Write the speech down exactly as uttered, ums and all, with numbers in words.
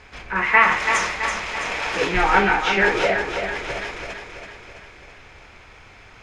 a hat. But you know, I'm not sure yet.